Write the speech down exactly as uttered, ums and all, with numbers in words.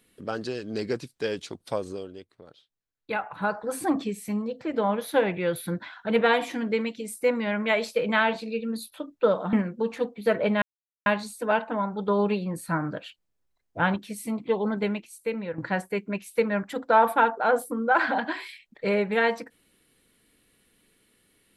Bence negatif de çok fazla örnek var. Ya haklısın, kesinlikle doğru söylüyorsun. Hani ben şunu demek istemiyorum ya, işte enerjilerimiz tuttu. Hı, bu çok güzel enerjisi var, tamam, bu doğru insandır. Yani kesinlikle onu demek istemiyorum, kastetmek istemiyorum. Çok daha farklı aslında. Ee, birazcık